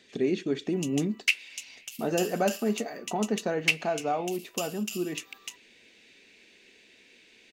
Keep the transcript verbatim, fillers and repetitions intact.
três, gostei muito. Mas é, é basicamente, conta a história de um casal, tipo, aventuras.